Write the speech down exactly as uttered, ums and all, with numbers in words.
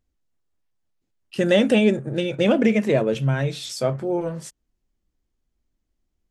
Que nem tem nem- nenhuma briga entre elas, mas só por.